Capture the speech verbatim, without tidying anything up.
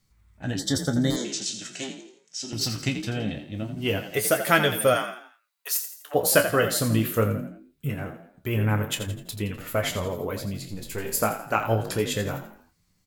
And it's just a need to sort of keep, sort of, sort of keep doing it, you know? Yeah, it's that kind of, uh, it's what separates somebody from, you know, being an amateur to being a professional a lot of ways in the music industry. It's that, that old cliche that